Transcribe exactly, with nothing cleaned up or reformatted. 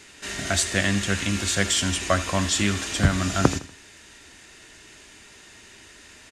as they entered intersections by concealed German anti